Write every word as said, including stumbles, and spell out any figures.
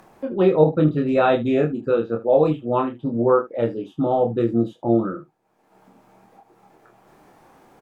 Definitely open to the idea because I've always wanted to work as a small business owner.